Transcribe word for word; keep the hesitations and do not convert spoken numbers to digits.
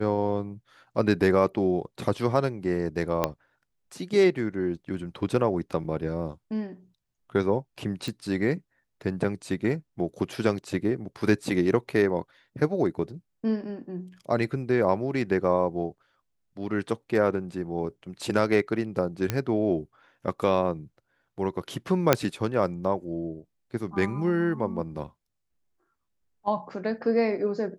그러면 아 근데 내가 또 자주 하는 게 내가 찌개류를 요즘 도전하고 있단 말이야. 음. 그래서 김치찌개, 된장찌개, 뭐 고추장찌개, 뭐 부대찌개 이렇게 막 해보고 있거든. 음, 음, 음. 아니 근데 아무리 내가 뭐 물을 적게 하든지 뭐 좀 진하게 끓인다든지 해도 약간 뭐랄까 깊은 맛이 전혀 안 나고 계속 맹물만 아, 만나. 아, 그래? 그게 요새